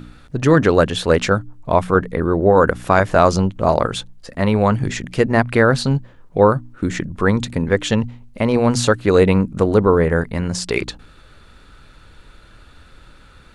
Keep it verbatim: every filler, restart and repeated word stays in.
The Georgia legislature offered a reward of five thousand dollars to anyone who should kidnap Garrison or who should bring to conviction anyone circulating the Liberator in the state.